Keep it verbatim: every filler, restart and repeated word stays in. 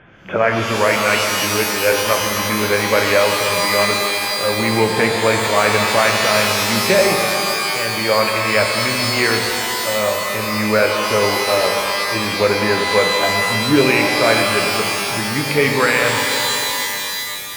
Tonight was the right night to do it. It has nothing to do with anybody else, and to be honest, uh, we will take place live in prime time in the U K and be on in the afternoon here uh, in the U S, so uh, it is what it is, but I'm really excited that the, the U K brand